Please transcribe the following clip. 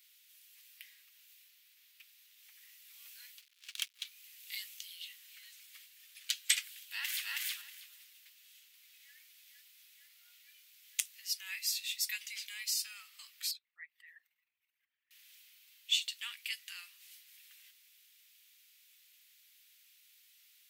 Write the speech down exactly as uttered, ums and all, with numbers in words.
Nice. She's got these nice uh, hooks right there. She did not get the